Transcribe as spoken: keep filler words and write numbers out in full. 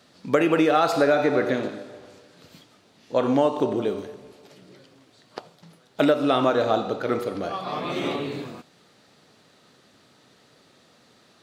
बड़ी बड़ी आस लगा के बैठे हों और मौत को भूले हुए। अल्लाह ताला हमारे हाल पर करम फरमाए।